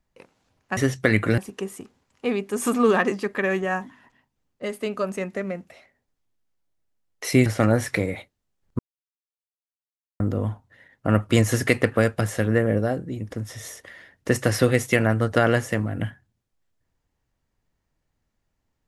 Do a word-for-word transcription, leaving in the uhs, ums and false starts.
Así, Esas películas. así que sí, evito esos lugares, yo creo ya, este, inconscientemente. Sí, son las que cuando, cuando piensas que te puede pasar de verdad y entonces te estás sugestionando toda la semana.